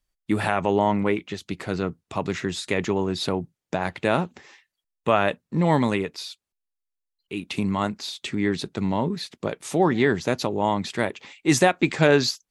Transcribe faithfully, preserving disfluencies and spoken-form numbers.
you have a long wait just because a publisher's schedule is so backed up. But normally it's eighteen months, two years at the most, but four years, that's a long stretch. Is that because